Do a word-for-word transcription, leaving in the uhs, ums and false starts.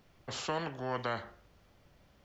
сон года